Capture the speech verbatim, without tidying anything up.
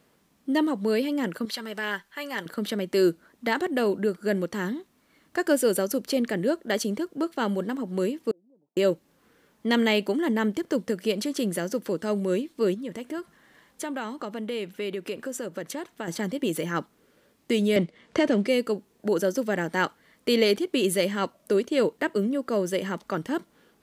Năm học mới hai nghìn không trăm hai mươi ba hai nghìn không trăm hai mươi tư đã bắt đầu được gần một tháng. Các cơ sở giáo dục trên cả nước đã chính thức bước vào một năm học mới với nhiều mục tiêu. Năm nay cũng là năm tiếp tục thực hiện chương trình giáo dục phổ thông mới với nhiều thách thức, trong đó có vấn đề về điều kiện cơ sở vật chất và trang thiết bị dạy học. Tuy nhiên, theo thống kê của Bộ Giáo dục và Đào tạo, tỷ lệ thiết bị dạy học tối thiểu đáp ứng nhu cầu dạy học còn thấp,